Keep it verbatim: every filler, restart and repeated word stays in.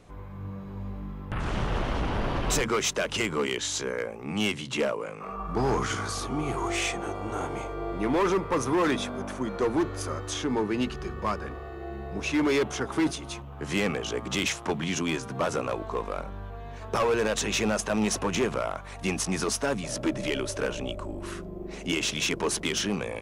Czegoś takiego jeszcze nie widziałem. Boże, zmiłuj się nad nami. Nie możemy pozwolić, by twój dowódca trzymał wyniki tych badań. Musimy je przechwycić. Wiemy, że gdzieś w pobliżu jest baza naukowa. Powell raczej się nas tam nie spodziewa, więc nie zostawi zbyt wielu strażników. Jeśli się pospieszymy,